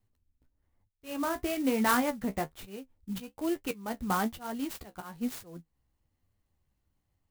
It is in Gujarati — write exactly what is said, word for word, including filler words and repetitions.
તેમાં તે નિર્ણાયક ઘટક છે જે કુલ કિંમતમાં ચાલીસ ટકા હિસ્સો